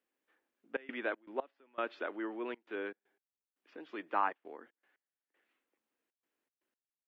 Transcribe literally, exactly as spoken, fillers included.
baby that we love so much that we were willing to essentially die for.